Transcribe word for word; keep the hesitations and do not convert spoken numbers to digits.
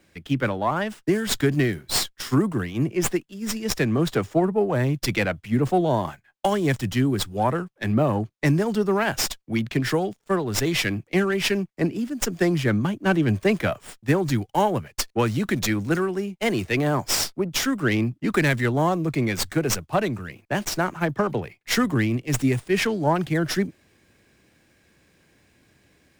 To keep it alive, there's good news. TruGreen is the easiest and most affordable way to get a beautiful lawn. All you have to do is water and mow, and they'll do the rest. Weed control, fertilization, aeration, and even some things you might not even think of. They'll do all of it, while you can do literally anything else. With TruGreen, you can have your lawn looking as good as a putting green. That's not hyperbole. TruGreen is the official lawn care treatment.